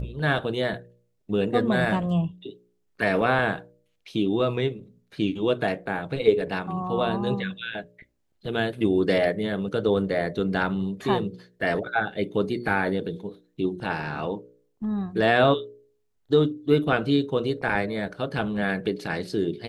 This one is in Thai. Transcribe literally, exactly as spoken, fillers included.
หน้าคนเนี้ยเหมือนก็เหมืกันมากอนกันไงแต่ว่าผิวว่าไม่ผิวว่าแตกต่างพระเอกอะอ๋อดำเพราะว่าเนื่องจากว่าใช่ไหมอยู่แดดเนี่ยมันก็โดนแดดจนดำเพี้ยมค่ะแต่ว่าไอ้คนที่ตายเนี่ยเป็นคนผิวขาวอืมแล้วด้วยด้วยความที่คนที่ตายเนี่ยเขาทำงานเป็นสายสืบ